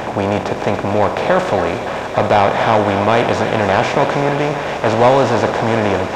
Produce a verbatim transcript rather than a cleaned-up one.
We need to think more carefully about how we might, as an international community, as well as as a community of